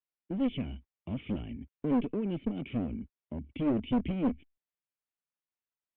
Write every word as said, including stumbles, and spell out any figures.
Sicher, offline und ohne Smartphone. Op T O T P